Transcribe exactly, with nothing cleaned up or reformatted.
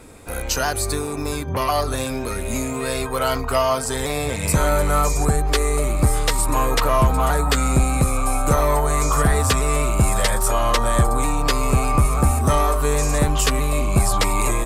Trap still me balling, but you ain't what I'm causing. Turn up with me, smoke all my weed, going crazy, that's all that we need. Loving them trees, we hit